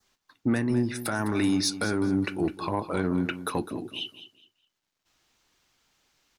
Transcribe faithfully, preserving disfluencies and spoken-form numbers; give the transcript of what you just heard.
Many families owned or part-owned cobbles.